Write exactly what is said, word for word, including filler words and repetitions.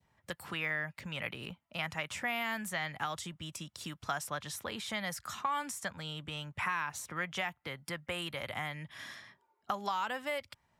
the queer community. Anti-trans and L G B T Q plus legislation is constantly being passed, rejected, debated, and a lot of it